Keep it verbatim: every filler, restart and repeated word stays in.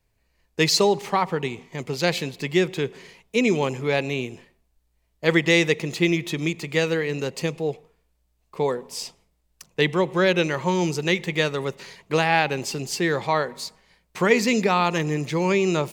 They sold property and possessions to give to anyone who had need. Every day they continued to meet together in the temple courts. They broke bread in their homes and ate together with glad and sincere hearts, praising God and enjoying the